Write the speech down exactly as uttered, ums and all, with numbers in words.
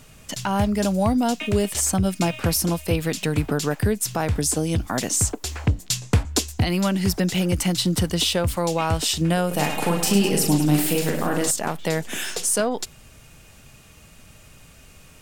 I'm going to warm up with some of my personal favorite Dirty Bird records by Brazilian artists. Anyone who's been paying attention to this show for a while should know that Corti is one of my favorite artists out there. So